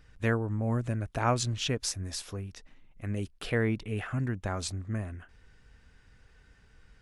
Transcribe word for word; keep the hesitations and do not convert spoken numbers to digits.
There were more than a thousand ships in this fleet, and they carried a hundred thousand men.